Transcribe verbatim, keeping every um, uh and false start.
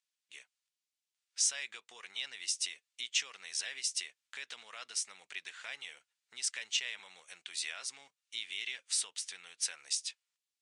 Сайга пор ненависти и черной зависти к этому радостному придыханию, нескончаемому энтузиазму и вере в собственную ценность.